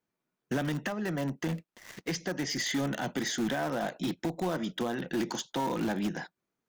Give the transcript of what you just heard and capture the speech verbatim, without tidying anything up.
Lamentablemente, esta decisión apresurada y poco habitual le costó la vida.